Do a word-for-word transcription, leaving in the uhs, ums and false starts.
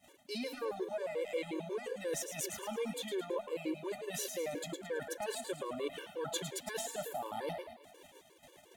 Either way, a witness is coming to a witness stand to bear testimony or to testify